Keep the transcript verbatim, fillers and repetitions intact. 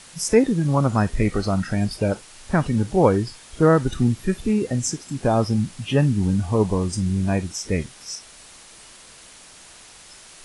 As stated in one of my papers on Tramstep, counting the boys, there are between fifty and sixty thousand genuine hobos in the United States.